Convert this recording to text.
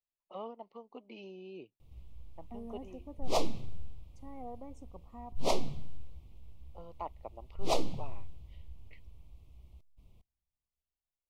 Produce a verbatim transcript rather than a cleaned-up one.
เออน้ำผึ้งก็ดีน้ำเออผึ้งก็ดีแล้วเจ๊ก็จะใช่แล้วได้สุขภาพด้วยเออตัดกับน้ำผึ้งดีกว่า